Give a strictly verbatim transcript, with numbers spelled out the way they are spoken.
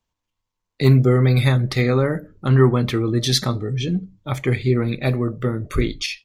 In Birmingham Taylor underwent a religious conversion after hearing Edward Byrne preach.